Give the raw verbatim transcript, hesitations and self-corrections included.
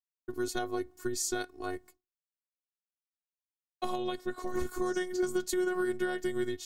servers have like preset like oh like record recordings as the two of them are interacting with each